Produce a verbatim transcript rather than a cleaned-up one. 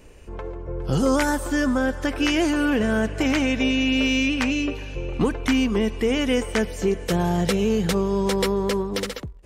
ओ आसमां तक ये उड़ा तेरी, मुट्ठी में तेरे सब सितारे हो।